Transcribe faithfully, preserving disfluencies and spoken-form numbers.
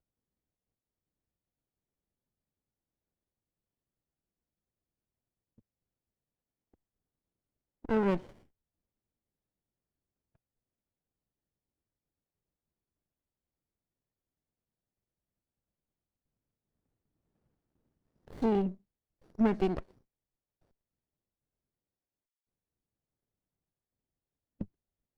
Evet. Sí, me pinta.